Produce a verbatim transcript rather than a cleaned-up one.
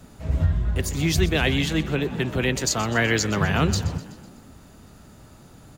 It's usually been, I've usually put it, been put into songwriters in the round.